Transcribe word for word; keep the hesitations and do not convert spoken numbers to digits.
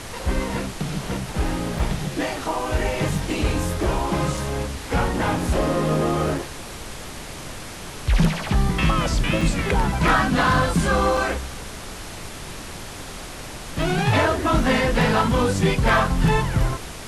Mejores discos, Gangnam Sur. Más música, Gangnam Sur. El poder de la música.